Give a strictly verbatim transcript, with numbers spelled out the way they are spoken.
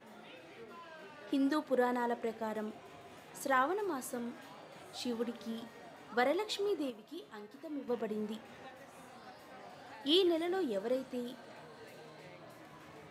హిందూ పురాణాల ప్రకారం శ్రావణ మాసం శివుడికి వరలక్ష్మీదేవికి అంకితం ఇవ్వబడింది. ఈ నెలలో ఎవరైతే